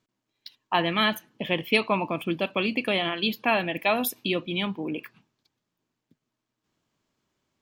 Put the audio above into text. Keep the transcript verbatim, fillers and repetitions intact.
Además, ejerció como consultor político y analista de mercados y opinión pública.